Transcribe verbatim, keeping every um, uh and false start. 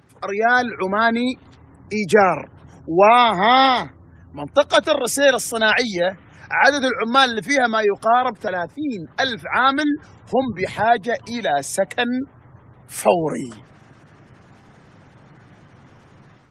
ريال عماني إيجار. وها منطقة الرسيل الصناعية عدد العمال اللي فيها ما يقارب ثلاثين ألف عامل، هم بحاجة إلى سكن فوري.